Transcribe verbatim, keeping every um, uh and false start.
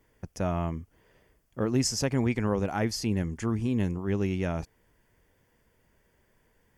But, um, or at least the second week in a row that I've seen him, Drew Heenan really uh,